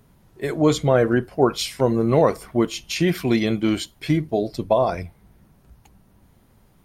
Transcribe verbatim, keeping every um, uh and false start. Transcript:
It was my reports from the north which chiefly induced people to buy.